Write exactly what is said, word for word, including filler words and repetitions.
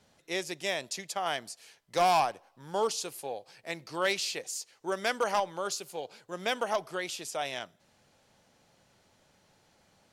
is, again, two times, God, merciful and gracious. Remember how merciful, remember how gracious I am.